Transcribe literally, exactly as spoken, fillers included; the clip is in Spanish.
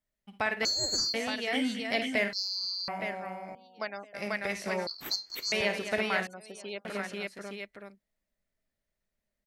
un par de días el perro, perro bueno, bueno, empezó, bueno, veía súper mal, no sé si de pronto,